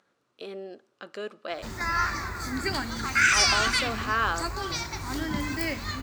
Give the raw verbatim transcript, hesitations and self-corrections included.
in a good way. I also have